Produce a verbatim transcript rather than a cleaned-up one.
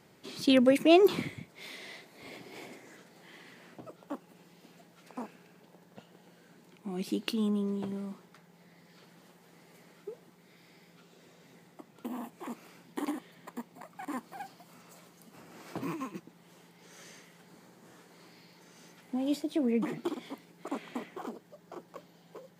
See your boyfriend? Oh, is he cleaning you? Why are you such a weird girl?